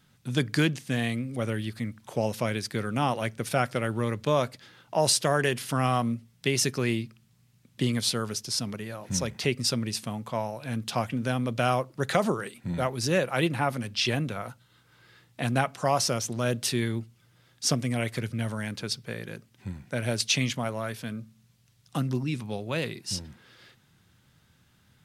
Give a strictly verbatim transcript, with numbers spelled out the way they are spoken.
the good thing, whether you can qualify it as good or not, like the fact that I wrote a book, all started from basically being of service to somebody else, hmm. like taking somebody's phone call and talking to them about recovery. Hmm. That was it. I didn't have an agenda. And that process led to something that I could have never anticipated hmm. that has changed my life in unbelievable ways. Hmm.